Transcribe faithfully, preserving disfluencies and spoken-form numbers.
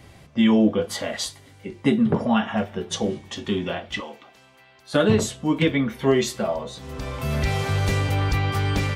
the auger test. It didn't quite have the torque to do that job. So this we're giving three stars.